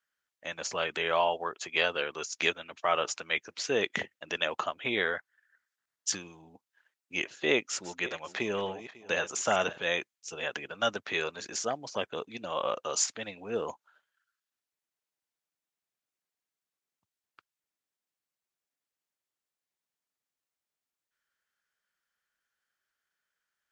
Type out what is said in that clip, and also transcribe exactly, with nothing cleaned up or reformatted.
And it's like they all work together. Let's give them the products to make them sick, and then they'll come here to get fixed. We'll give them a pill that has a side effect, so they have to get another pill. And it's, it's almost like a you know a, a spinning wheel.